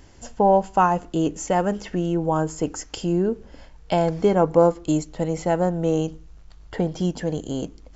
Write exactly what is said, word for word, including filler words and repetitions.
four five eight seven three one six Q and date of birth is twenty seven May twenty twenty-eight.